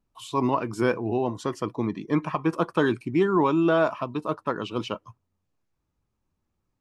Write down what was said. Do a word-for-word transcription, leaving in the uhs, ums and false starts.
خصوصا ان هو اجزاء وهو مسلسل كوميدي. انت حبيت اكتر الكبير ولا حبيت اكتر اشغال شقة؟